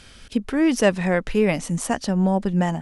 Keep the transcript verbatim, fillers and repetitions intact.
He broods over her appearance in such a morbid manner.